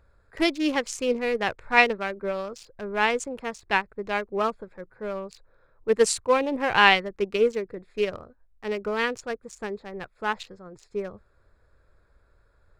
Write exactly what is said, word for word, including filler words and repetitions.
Could ye have seen her, that pride of our girls, arise and cast back the dark wealth of her curls, with a scorn in her eye that the gazer could feel, and a glance like the sunshine that flashes on steel.